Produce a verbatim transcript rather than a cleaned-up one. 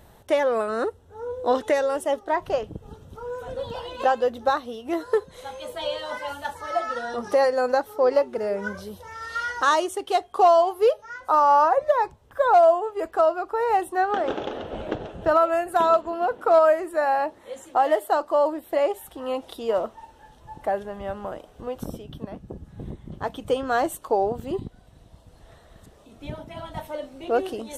Hortelã. Hortelã serve pra quê? Pra dor de barriga. Só que isso aí é hortelã da folha grande. Hortelã da folha grande. Ah, isso aqui é couve. Olha, couve. Couve eu conheço, né, mãe? Pelo menos alguma coisa. Esse Olha é... só, couve fresquinha aqui, ó. Casa da minha mãe. Muito chique, né? Aqui tem mais couve. E tem hortelã da folha bem aqui.